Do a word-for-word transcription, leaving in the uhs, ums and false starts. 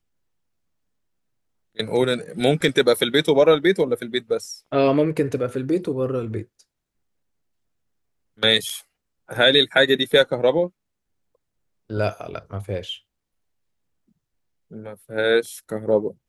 بنقول إن- ممكن تبقى في البيت وبره البيت ولا في البيت بس؟ اه ممكن تبقى في البيت وبره البيت. ماشي. هل الحاجة دي فيها كهرباء؟ لا لا ما فيهاش. ما فيهاش كهرباء.